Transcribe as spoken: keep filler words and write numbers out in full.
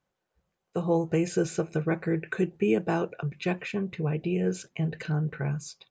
The whole basis of the record could be about objection to ideas and contrast.